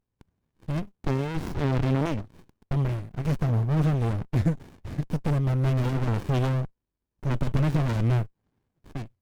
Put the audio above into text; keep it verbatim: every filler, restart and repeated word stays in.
¿eh? Que es eh, Reino Unido. Hombre, aquí estamos, vamos al lío. Esto tiene más menos de conocido, pero pertenece a Myanmar. Sí,